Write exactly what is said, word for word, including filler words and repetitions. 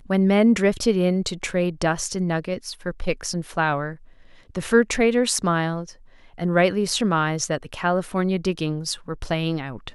When men drifted in to trade dust and nuggets for picks and flour, the fur traders smiled and rightly surmised that the California diggings were playing out.